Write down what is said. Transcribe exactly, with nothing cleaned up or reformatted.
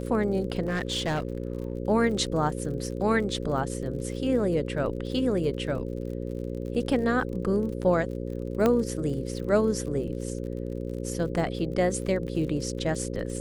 Californian cannot shout, "Orange blossoms, orange blossoms, heliotrope, heliotrope." He cannot boom forth, "Rose leaves, rose leaves," so that he does their beauties justice.